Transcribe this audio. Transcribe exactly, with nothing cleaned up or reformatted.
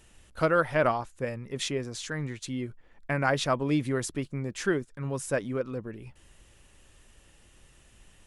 Cut her head off, then, if she is a stranger to you, and I shall believe you are speaking the truth and will set you at liberty."